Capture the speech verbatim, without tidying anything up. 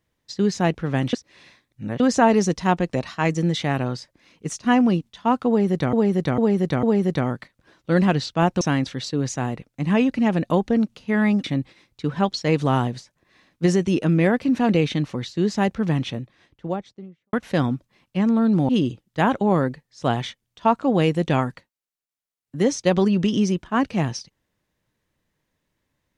Suicide prevention. Suicide is a topic that hides in the shadows. It's time we talk away the dark, away the dark, away the dark, away the dark. Learn how to spot the signs for suicide and how you can have an open, caring action to help save lives. Visit the American Foundation for Suicide Prevention to watch the new short film and learn more. dot org slash talk away the dark. This W B E Z podcast